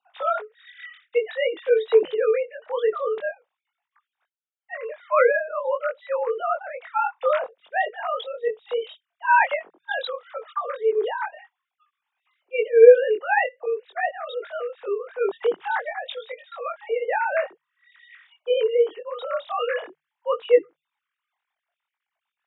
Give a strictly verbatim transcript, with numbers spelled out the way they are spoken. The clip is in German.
In einundfünfzig Kilometer pro Sekunde. Eine volle Rotation dauert am Äquator zweitausendsiebzig Tage, also fünf Komma sieben Jahre. In höheren Breiten zweitausendfünfundfünfzig Tage, also sechs Komma vier Jahre. Ähnlich unserer Sonne rotiert